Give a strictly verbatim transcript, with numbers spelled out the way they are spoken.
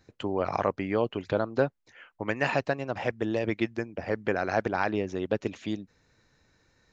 وعربيات والكلام ده. ومن ناحية تانية أنا بحب اللعب جدا، بحب الألعاب العالية زي باتل فيلد